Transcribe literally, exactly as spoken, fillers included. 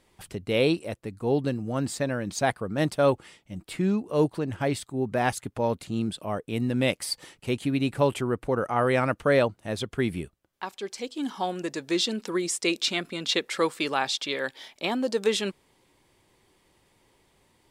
today at the Golden One Center in Sacramento, and two Oakland high school basketball teams are in the mix. K Q E D Culture reporter Ariana Prale has a preview. After taking home the Division three state championship trophy last year and the Division